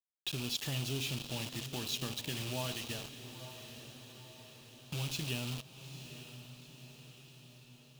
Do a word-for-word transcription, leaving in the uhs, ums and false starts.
to this transition point before it starts getting wide again. Once again,